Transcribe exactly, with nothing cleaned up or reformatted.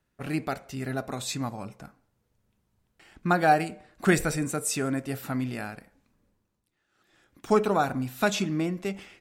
ripartire la prossima volta. Magari questa sensazione ti è familiare. Puoi trovarmi facilmente